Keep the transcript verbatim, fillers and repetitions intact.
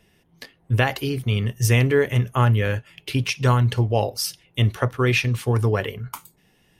That evening, Xander and Anya teach Dawn to waltz, in preparation for the wedding.